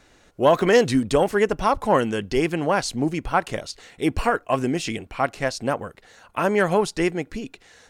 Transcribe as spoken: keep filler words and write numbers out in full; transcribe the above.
Welcome in to Don't Forget the Popcorn, the Dave and Wes Movie Podcast, a part of the Michigan Podcast Network. I'm your host, Dave McPeak.